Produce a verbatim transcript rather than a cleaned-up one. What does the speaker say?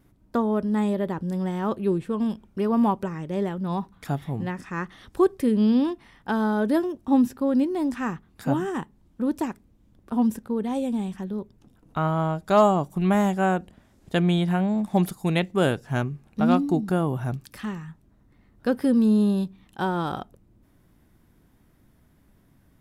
โตในระดับหนึ่งแล้วอยู่ช่วงเรียกว่าม.ปลายได้แล้วเนาะครับผมนะคะพูดถึง เอ่อ เรื่องโฮมสคูลนิดนึงค่ะว่ารู้จักโฮมสคูลได้ยังไงคะลูกอ่าก็คุณแม่ก็จะมีทั้ง Homeschool Network ครับแล้วก็ Google ครับค่ะก็คือมีเอ่อ